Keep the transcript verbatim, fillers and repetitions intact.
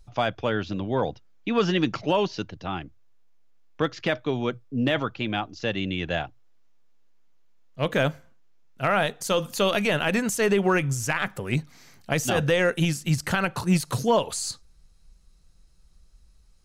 five players in the world. He wasn't even close at the time. Brooks Koepka would never came out and said any of that. Okay. All right. So so again, I didn't say they were exactly. I said no. they're he's he's kind of he's close.